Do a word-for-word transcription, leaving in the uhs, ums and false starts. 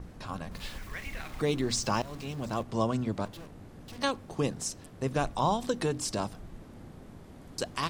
Ready to upgrade your style game without blowing your budget? Check out Quince. They've got all the good stuff.